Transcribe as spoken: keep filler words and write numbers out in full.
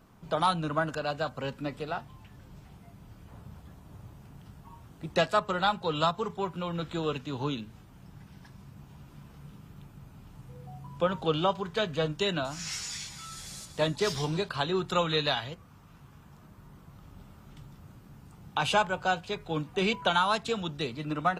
तणाव निर्माण करायचा प्रयत्न केला की त्याचा परिणाम कोल्हापूर पोटनिवडणुकीवरती होईल, पण कोल्हापूरच्या जनतेनं त्यांचे भोंगे खाली उतरवलेले आहेत. अशा प्रकारचे कोणतेही तणावाचे मुद्दे जे निर्माण